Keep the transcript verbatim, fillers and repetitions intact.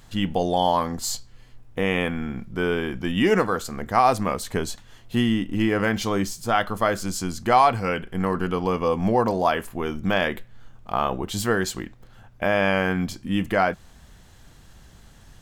he belongs in the the universe, in the cosmos, because he he eventually sacrifices his godhood in order to live a mortal life with Meg, uh, which is very sweet. And you've got